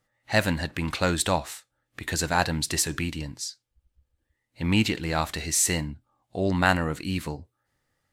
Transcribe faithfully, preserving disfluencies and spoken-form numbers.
Heaven had been closed off because of Adam's disobedience. Immediately after his sin, all manner of evil,